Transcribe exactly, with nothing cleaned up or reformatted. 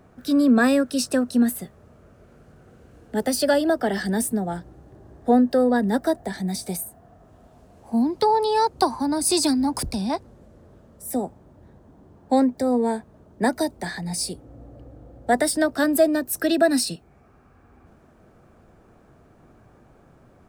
気に前置きしておきます。私が今から話すのは、本当はなかった話です。本当にあった話じゃなくて？そう。本当はなかった話。私の完全な作り話。